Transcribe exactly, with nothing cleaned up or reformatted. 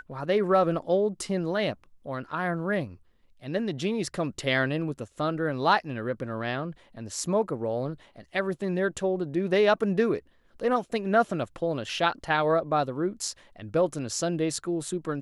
Why, they rub an old tin lamp or an iron ring, and then the genies come tearing in with the thunder and lightning a-ripping around and the smoke a-rolling, and everything they're told to do, they up and do it. They don't think nothing of pulling a shot tower up by the roots and belting a Sunday school superintendent